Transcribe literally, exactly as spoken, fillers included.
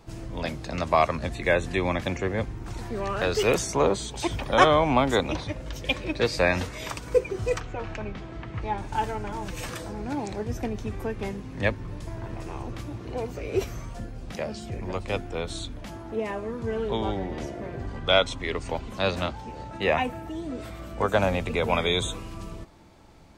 linked in the bottom if you guys do want to contribute. If you want. Because this list, oh my goodness. Just saying. So funny. Yeah, I don't know. I don't know. We're just going to keep clicking. Yep. I don't know. We'll see. Guys, look at this. Yeah, we're really Ooh, loving this print. That's beautiful, it's isn't really it? Cute. Yeah. I think we're going to need to get one of these.